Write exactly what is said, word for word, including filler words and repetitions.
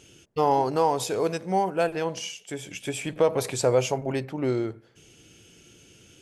Non, non, c'est- honnêtement, là, Léon, je te, je te suis pas parce que ça va chambouler tout le,